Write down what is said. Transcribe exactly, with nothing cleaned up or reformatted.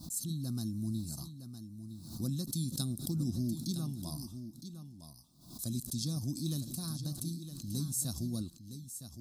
سلم المنيرة والتي تنقله إلى الله، فالاتجاه إلى الكعبة ليس هو